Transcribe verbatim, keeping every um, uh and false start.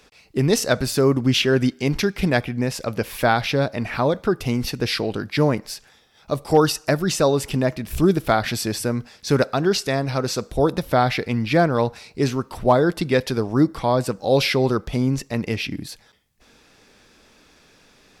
In this episode, we share the interconnectedness of the fascia and how it pertains to the shoulder joints. Of course, every cell is connected through the fascia system, so to understand how to support the fascia in general is required to get to the root cause of all shoulder pains and issues.